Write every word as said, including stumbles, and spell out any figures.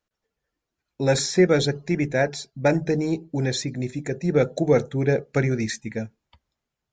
Les seves activitats van tenir una significativa cobertura periodística.